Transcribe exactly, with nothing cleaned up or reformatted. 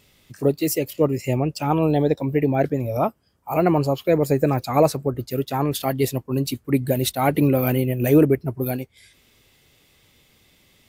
ఇప్పుడు వచ్చేసి explore this Hemant channel name అయితే కంప్లీట్గా మారిపోయింది కదా. అలానే మన సబ్స్క్రైబర్స్ అయితే నాకు చాలా సపోర్ట్ ఇచ్చారు. ఛానల్ స్టార్ట్ చేసినప్పటి నుంచి ఇప్పటికి కానీ, స్టార్టింగ్లో కానీ, నేను లైవ్లో పెట్టినప్పుడు కానీ